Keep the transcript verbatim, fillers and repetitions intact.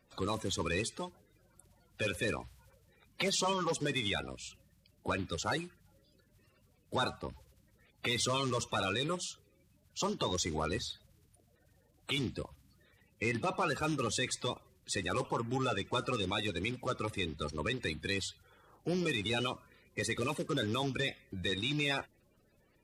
¿Conoce sobre esto? Tercero, ¿qué son los meridianos? ¿Cuántos hay? Cuarto, ¿qué son los paralelos? ¿Son todos iguales? Quinto, el Papa Alejandro sexto señaló por bula de cuatro de mayo de mil cuatrocientos noventa y tres un meridiano que se conoce con el nombre de línea